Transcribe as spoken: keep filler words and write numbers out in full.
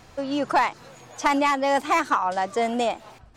愉快，参加这个太好了，真的。